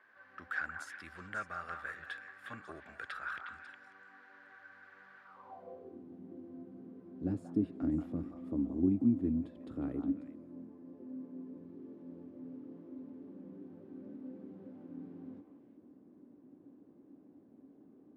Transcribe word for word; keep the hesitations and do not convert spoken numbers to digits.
Du kannst die wunderbare Welt von oben betrachten. Lass dich einfach vom ruhigen Wind treiben.